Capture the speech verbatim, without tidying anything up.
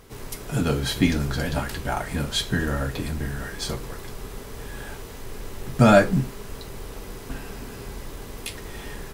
those feelings I talked about, you know, superiority, inferiority, so forth. But